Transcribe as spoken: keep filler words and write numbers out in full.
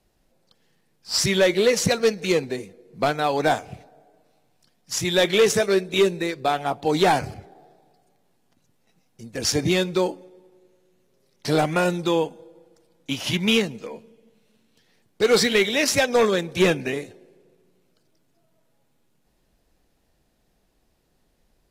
Si la iglesia lo entiende, van a orar. Si la iglesia lo entiende, van a apoyar, intercediendo, clamando y gimiendo. Pero si la iglesia no lo entiende,